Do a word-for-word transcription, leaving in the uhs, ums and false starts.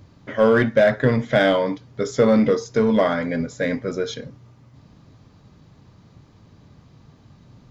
hurried back and found the cylinder still lying in the same position.